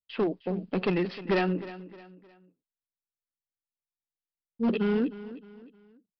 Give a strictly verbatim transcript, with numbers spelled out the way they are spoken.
Suco, aqueles grandes. Uhum.